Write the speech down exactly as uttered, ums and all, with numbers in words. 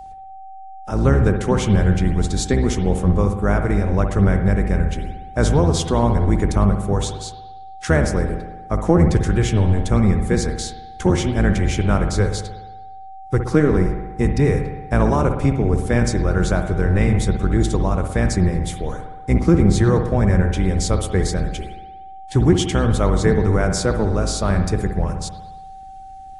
I learned that torsion energy was distinguishable from both gravity and electromagnetic energy, as well as strong and weak atomic forces. Translated, according to traditional Newtonian physics, torsion energy should not exist. But clearly, it did, and a lot of people with fancy letters after their names have produced a lot of fancy names for it, including zero-point energy and subspace energy. To which terms I was able to add several less scientific ones.